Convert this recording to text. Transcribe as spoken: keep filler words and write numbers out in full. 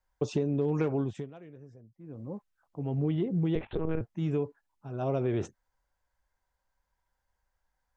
siendo un revolucionario en ese sentido, ¿no? Como muy, muy extrovertido a la hora de vestir.